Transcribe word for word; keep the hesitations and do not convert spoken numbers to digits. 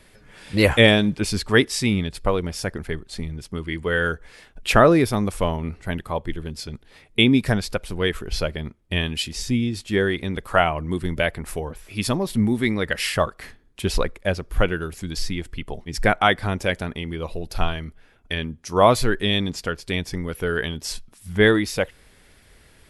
Yeah. And there's this great scene. It's probably my second favorite scene in this movie where Charlie is on the phone trying to call Peter Vincent. Amy kind of steps away for a second and she sees Jerry in the crowd moving back and forth. He's almost moving like a shark, just like as a predator through the sea of people. He's got eye contact on Amy the whole time and draws her in and starts dancing with her. And it's very sexual.